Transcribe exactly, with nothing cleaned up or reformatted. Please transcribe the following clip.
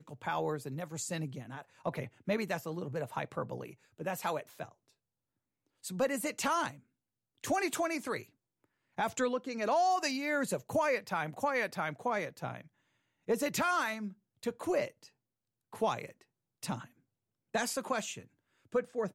powers and never sin again. I, okay, maybe that's a little bit of hyperbole, but that's how it felt. So, but is it time? twenty twenty-three, after looking at all the years of quiet time, quiet time, quiet time, is it time to quit quiet time? That's the question put forth